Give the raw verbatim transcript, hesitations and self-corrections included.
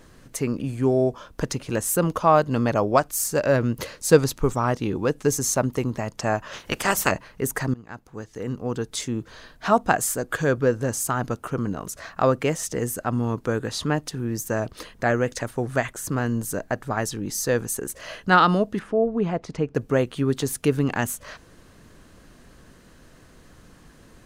your particular SIM card, no matter what um, service provider you're with. This is something that uh, ICASA is coming up with in order to help us uh, curb the cyber criminals. Our guest is Amor Burger-Schmidt, who's the director for Vaxman's Advisory Services. Now, Amor, before we had to take the break, you were just giving us